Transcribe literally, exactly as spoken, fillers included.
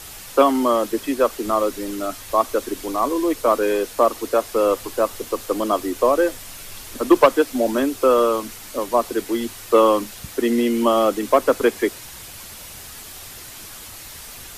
Așteptăm decizia finală din partea tribunalului, care s-ar putea să putească săptămâna viitoare. După acest moment va trebui să primim din partea prefectului